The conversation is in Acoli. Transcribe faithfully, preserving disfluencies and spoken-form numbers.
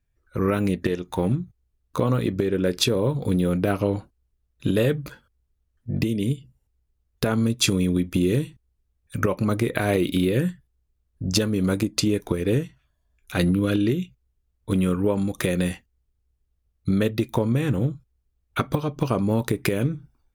rangi del kom kono ibedo laco onyo dako, leb, dini, tam me cung i wi bie, rok ma gia iye, jami ma gitye kwede, anywali onyo rwom mukene. Med i kom meno, apoka poka mo keken